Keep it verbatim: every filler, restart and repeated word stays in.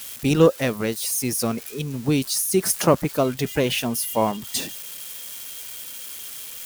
below-average season in which six tropical depressions formed.